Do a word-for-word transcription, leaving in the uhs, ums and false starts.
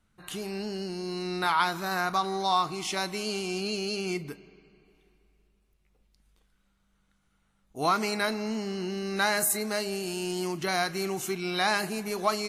ولكن عذاب الله شديد ومن الناس من يجادل في الله بغير